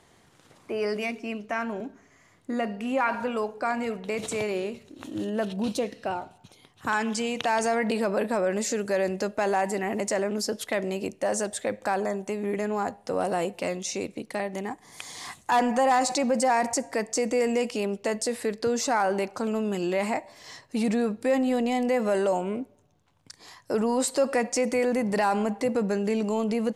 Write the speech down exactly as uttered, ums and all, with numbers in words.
तेल दीयां कीमतां नूं लगी अग लोकां दे उड्डे चेहरे लगू झटका। हाँ जी, ताज़ा वड्डी खबर खबर नूं शुरू करन तो पहला जिन्हां ने चैनल नूं सबसक्राइब नहीं किया सबसक्राइब कर लैन ते वीडियो नूं अज तो लाइक एंड शेयर भी कर देना। अंतरराष्ट्रीय बाजार च कच्चे तेल दी कीमतां च फिर तो उछाल देखण नूं मिल रहा है। यूरोपीयन यूनीयन दे वल्लों रूस तो कच्चे तेल की दरामद ते पाबंदी लगाउण दी